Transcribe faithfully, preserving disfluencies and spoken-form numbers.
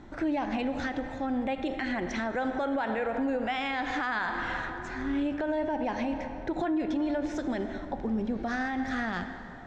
คืออยากให้ลูกค้าทุกคนได้กินอาหารเช้าเริ่มต้นวันด้วยรสมือแม่ค่ะใช่ก็เลยแบบอยากให้ทุกคนอยู่ที่นี่แล้วรู้สึกเหมือนอบอุ่นเหมือนอยู่บ้านค่ะ